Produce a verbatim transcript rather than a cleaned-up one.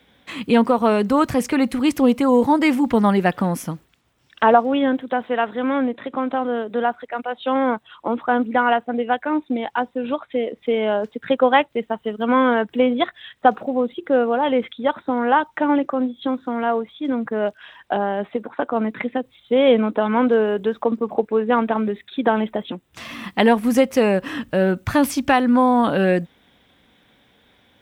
Et encore euh, d'autres, est-ce que les touristes ont été au rendez-vous pendant les vacances ? Alors oui, hein, tout à fait. Là, vraiment, on est très content de, de la fréquentation. On fera un bilan à la fin des vacances, mais à ce jour, c'est, c'est, euh, c'est très correct et ça fait vraiment euh, plaisir. Ça prouve aussi que voilà, les skieurs sont là quand les conditions sont là aussi. Donc, euh, euh, c'est pour ça qu'on est très satisfait et notamment de, de ce qu'on peut proposer en termes de ski dans les stations. Alors, vous êtes euh, euh, principalement... Euh